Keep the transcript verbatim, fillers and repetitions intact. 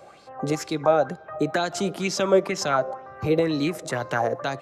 जिसके बाद इताची की समय के साथ हिडन लीफ जाता है ताकि